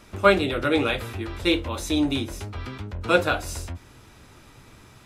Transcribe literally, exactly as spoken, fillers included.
Point in your driving life you've played or seen these. Hertas,